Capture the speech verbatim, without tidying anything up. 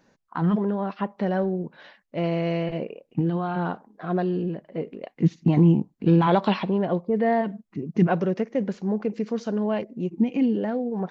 على الرغم ان هو حتى لو آه ان هو عمل آه، يعني العلاقه الحميمه او كده بتبقى بروتكتد، بس ممكن في فرصه ان هو يتنقل لو ما